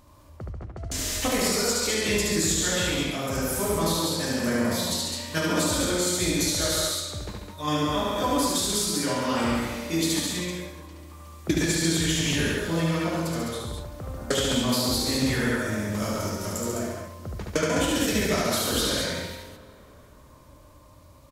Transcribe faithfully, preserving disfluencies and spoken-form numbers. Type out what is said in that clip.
Okay, so let's get into the stretching of the foot muscles and the leg muscles. Now, most of what's being discussed on almost exclusively online is to take this position here, pulling up on the toes, stretching the muscles in here and uh, of the leg. But I want you to think about this for a second.